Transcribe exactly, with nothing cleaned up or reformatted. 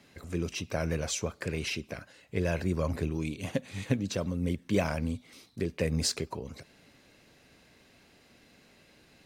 velocità della sua crescita e l'arrivo anche lui, diciamo, nei piani del tennis che conta.